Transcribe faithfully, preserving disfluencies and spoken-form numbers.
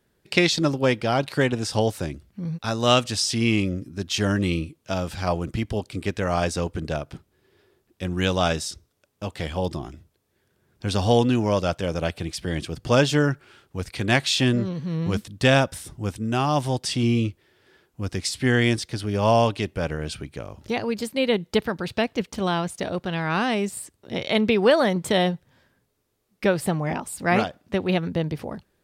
Of the way God created this whole thing. Mm-hmm. I love just seeing the journey of how when people can get their eyes opened up and realize, okay, hold on. There's a whole new world out there that I can experience with pleasure, with connection, mm-hmm. with depth, with novelty, with experience, because we all get better as we go. Yeah, we just need a different perspective to allow us to open our eyes and be willing to go somewhere else, right? right. That we haven't been before.